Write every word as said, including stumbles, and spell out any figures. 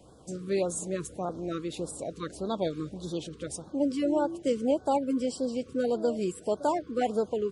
Wyjazd z miasta na wieś jest atrakcją na pewno w dzisiejszych czasach. Będziemy aktywnie, tak, będzie się jeździć na lodowisko, tak, bardzo polubimy.